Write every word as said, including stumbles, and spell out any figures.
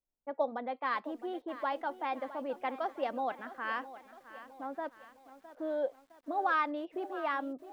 จะกงบรรยากาศที่พี่คิดไว้กับแฟนจะสวีทกันก็เสียหมดนะคะน้องจะคือเมื่อวานนี้พี่พยายาม